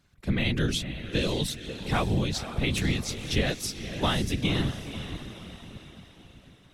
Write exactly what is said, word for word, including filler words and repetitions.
Commanders, Bills, Cowboys, Patriots, Jets, Lions again.